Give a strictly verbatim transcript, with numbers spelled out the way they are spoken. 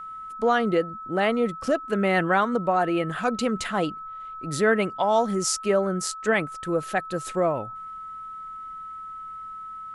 Blinded, Lanyard clipped the man round the body and hugged him tight, exerting all his skill and strength to effect a throw.